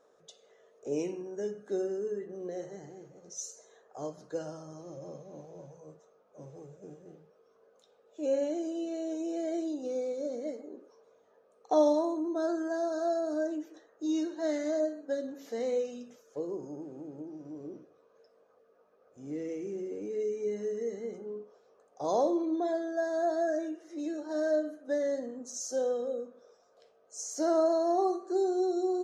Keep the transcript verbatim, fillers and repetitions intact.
in the goodness of God. Yeah, yeah, yeah, yeah. All my life you have been faithful. Yeah, yeah, yeah. All my life you have been so, so good.